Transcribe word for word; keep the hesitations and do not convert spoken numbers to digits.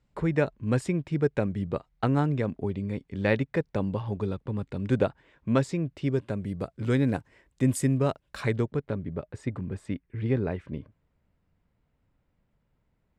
ꯑꯩꯈꯣꯏꯗ ꯃꯁꯤꯡ ꯊꯤꯕ ꯇꯝꯕꯤꯕ ꯑꯉꯥꯡ ꯌꯥꯝ ꯑꯣꯏꯔꯤꯉꯩ ꯂꯥꯏꯔꯤꯛꯀ ꯇꯝꯕ ꯍꯧꯒꯠꯂꯛꯄ ꯃꯇꯝꯗꯨꯗ ꯃꯁꯤꯡ ꯊꯤꯕ ꯇꯝꯕꯤꯕ ꯂꯣꯏꯅꯅ ꯇꯤꯟꯁꯤꯟꯕ ꯈꯥꯏꯗꯣꯛꯄ ꯇꯝꯕꯤꯕ ꯑꯁꯤꯒꯨꯝꯕꯁꯤ ꯔꯤꯌꯦꯜ ꯂꯥꯏꯐꯅꯤ꯫